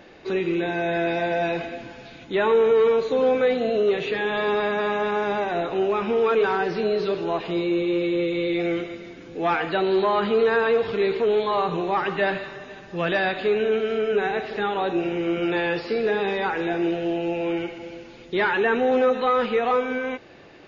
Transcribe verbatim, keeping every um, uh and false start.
الله ينصر من يشاء وهو العزيز الرحيم وعد الله لا يخلف الله وعده ولكن أكثر الناس لا يعلمون يعلمون ظاهرا